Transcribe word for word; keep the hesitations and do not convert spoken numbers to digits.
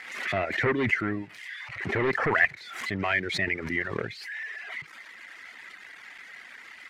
uh, totally true, totally correct in my understanding of the universe.